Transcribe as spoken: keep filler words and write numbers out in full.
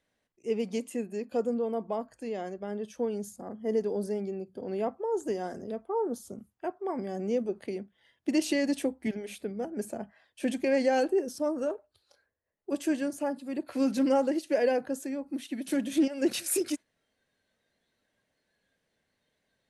Eve getirdi. Kadın da ona baktı yani. Bence çoğu insan hele de o zenginlikte onu yapmazdı yani. Yapar mısın? Yapmam yani. Niye bakayım? Bir de şeye de çok gülmüştüm ben. Mesela çocuk eve geldi ya, sonra o çocuğun sanki böyle kıvılcımlarla hiçbir alakası yokmuş gibi çocuğun yanına kimse